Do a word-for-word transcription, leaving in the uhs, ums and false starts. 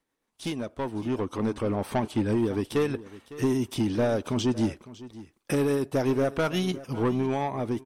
Qui n'a pas voulu reconnaître l'enfant qu'il a eu avec elle et qui l'a congédié? Elle est arrivée à Paris, renouant avec